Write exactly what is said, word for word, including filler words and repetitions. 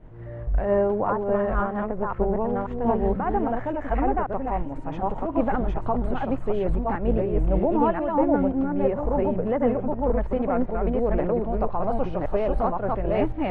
وقعدت معاها كذا بروفا واشتغل. بعد ما دخلت خدمات التقمص عشان تخرجي بقى من التقمص الشخصيه دي بتعملي ايه؟ نجوم هوليوود دايما بيخرجوا لازم يبقوا دكتور نفساني بعد ما بيعملوا تقمصوا الشخصيه لفتره ما